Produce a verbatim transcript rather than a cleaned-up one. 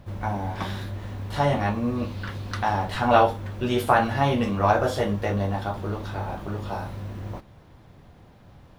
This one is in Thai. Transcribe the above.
ถ้าอย่างนั้นทางเรารีฟันให้ หนึ่งร้อยเปอร์เซ็นต์ เต็มเลยนะครับคุณลูกค้าคุณลูกค้า